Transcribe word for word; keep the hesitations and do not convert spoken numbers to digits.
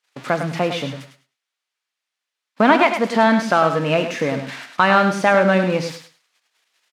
or presentation. When I get to the turnstiles in the atrium, I unceremonious